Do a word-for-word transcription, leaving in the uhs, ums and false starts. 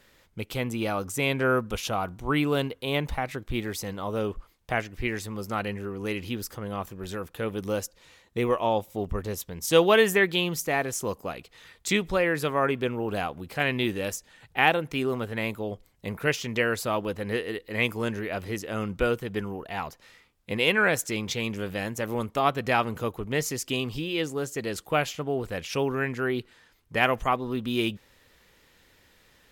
Mackenzie Alexander, Bashad Breeland, and Patrick Peterson. Although Patrick Peterson was not injury-related, he was coming off the reserve COVID list. They were all full participants. So what does their game status look like? Two players have already been ruled out. We kind of knew this. Adam Thielen with an ankle and Christian Darrisaw with an, an ankle injury of his own. Both have been ruled out. An interesting change of events. Everyone thought that Dalvin Cook would miss this game. He is listed as questionable with that shoulder injury. That'll probably be a